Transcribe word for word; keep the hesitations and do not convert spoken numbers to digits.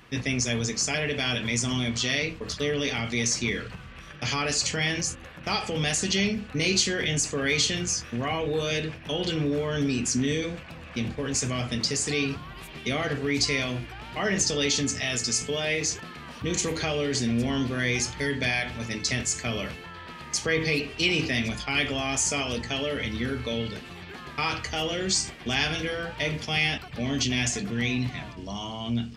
The things I was excited about at Maison Objet were clearly obvious here. The hottest trends, thoughtful messaging, nature inspirations, raw wood, old and worn meets new, the importance of authenticity, the art of retail, art installations as displays, neutral colors and warm grays paired back with intense color. Spray paint anything with high gloss solid color and you're golden. Hot colors, lavender, eggplant, orange and acid green have long